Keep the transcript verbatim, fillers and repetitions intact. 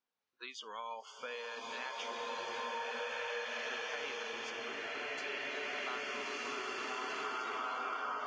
These are all fed naturally through palings.